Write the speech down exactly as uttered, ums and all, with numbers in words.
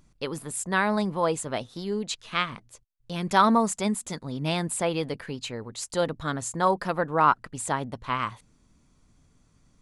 It was the snarling voice of a huge cat. And almost instantly, Nan sighted the creature, which stood upon a snow-covered rock beside the path.